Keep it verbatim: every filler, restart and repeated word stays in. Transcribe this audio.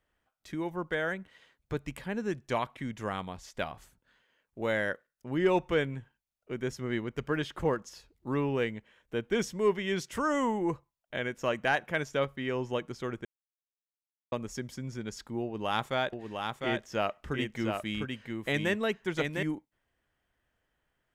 too overbearing, but the kind of the docudrama stuff where we open with this movie with the British courts ruling that this movie is true, and it's like that kind of stuff feels like the sort of thing on The Simpsons in a school would laugh at. Would laugh at. It's uh, pretty it's, goofy, uh, pretty goofy, and then like there's a and few. Then-